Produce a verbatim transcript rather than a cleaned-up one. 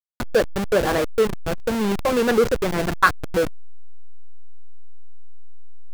เกิดมันเกิดอะไรขึ้นแล้วช่วงนี้ช่วงนี้มันรู้สึกยังไงมันต่างกัน